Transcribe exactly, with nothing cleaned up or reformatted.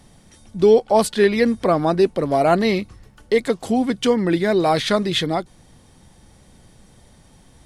ਦੋ ਆਸਟ੍ਰੇਲੀਅਨ ਭਰਾਵਾਂ ਦੇ ਪਰਿਵਾਰਾਂ ਨੇ ਇੱਕ ਖੂਹ ਵਿੱਚੋਂ ਮਿਲੀਆਂ ਲਾਸ਼ਾਂ ਦੀ ਸ਼ਨਾਖਤ